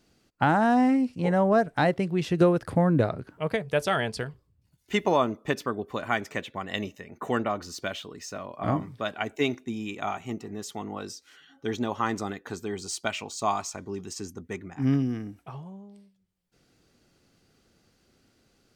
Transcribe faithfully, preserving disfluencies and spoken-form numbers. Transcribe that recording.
I, you know what? I think we should go with corn dog. Okay, that's our answer. People on Pittsburgh will put Heinz ketchup on anything, corn dogs especially. So, um, oh. But I think the uh, hint in this one was there's no Heinz on it because there's a special sauce. I believe this is the Big Mac. Mm. Oh.